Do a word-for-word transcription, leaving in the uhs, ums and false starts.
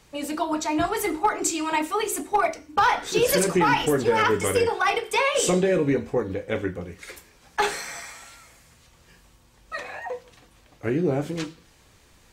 musical, which I know is important to you and I fully support, but it's Jesus Christ, you have everybody. to see the light of day. Someday it'll be important to everybody. Are you laughing?